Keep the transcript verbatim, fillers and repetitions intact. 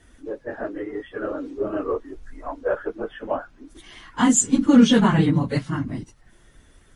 به همه شنوندگان رادیو پیام در خدمت شما هستیم. از این پروژه برای ما بفرمایید.